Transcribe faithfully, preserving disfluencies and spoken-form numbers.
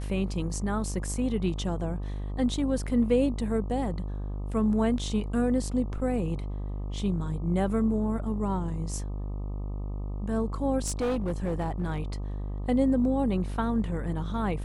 faintings now succeeded each other, and she was conveyed to her bed, from whence she earnestly prayed she might never more arise. Belcour stayed with her that night, and in the morning found her in a high